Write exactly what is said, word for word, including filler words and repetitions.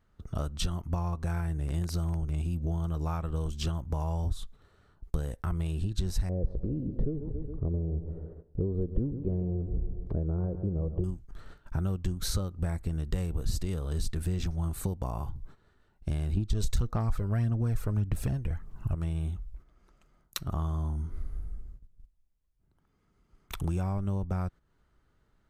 a jump ball guy in the end zone, and he won a lot of those jump balls. But I mean, he just had speed too. I mean, it was a Duke game, and I, you know, Duke. I know Duke sucked back in the day, but still, it's Division One football, and he just took off and ran away from the defender. I mean, um, we all know about